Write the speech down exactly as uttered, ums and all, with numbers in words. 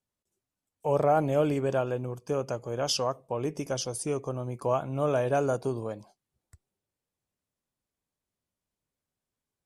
Horra neoliberalen urteotako erasoak politika sozio-ekonomikoa nola eraldatu duen.